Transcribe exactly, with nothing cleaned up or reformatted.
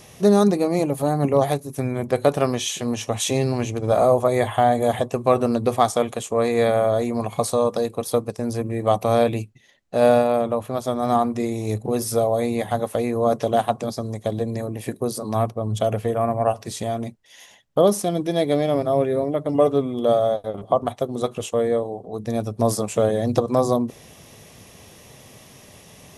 الدنيا عندي جميلة، فاهم؟ اللي هو حتة إن الدكاترة مش مش وحشين ومش بيدققوا في أي حاجة. حتة برضه إن الدفعة سالكة شوية، أي ملخصات أي كورسات بتنزل بيبعتوها لي. آه لو في مثلا أنا عندي كويز أو أي حاجة في أي وقت، ألاقي حد مثلا يكلمني يقول لي في كويز النهاردة مش عارف إيه، لو أنا ما روحتش يعني. فبس يعني الدنيا جميلة من أول يوم، لكن برضه ال- الحوار محتاج مذاكرة شوية، والدنيا تتنظم شوية. أنت بتنظم